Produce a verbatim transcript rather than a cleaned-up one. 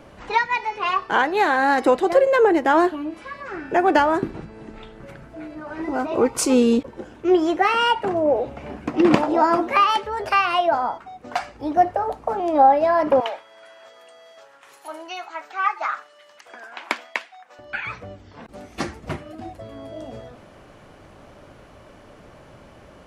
들어가도 돼? 아니야. 저거 터트린단 말이야. 나와. 괜찮아. 나고 나와. 와, 옳지. 음, 이거 해도. 이거 해도 돼요. 이거 조금 열어도. 언제 같이 하자.